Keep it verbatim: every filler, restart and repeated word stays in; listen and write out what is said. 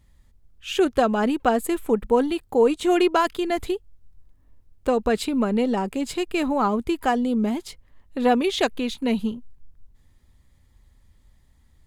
શું તમારી પાસે ફૂટબોલની કોઈ જોડી બાકી નથી? તો પછી મને લાગે છે કે હું આવતીકાલની મેચ રમી શકીશ નહીં.